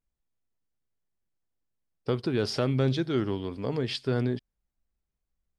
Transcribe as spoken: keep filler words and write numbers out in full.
Tabii tabii ya, sen bence de öyle olurdun ama işte hani